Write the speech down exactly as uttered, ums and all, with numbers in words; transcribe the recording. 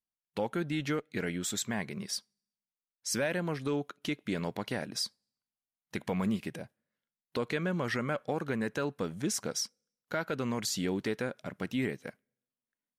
Tokio dydžio yra jūsų smegenys. Sveria maždaug kiek pieno pakelis. Tik pamanykite, tokiame mažame organe telpa viskas, ką kada nors jautėte ar patyrėte.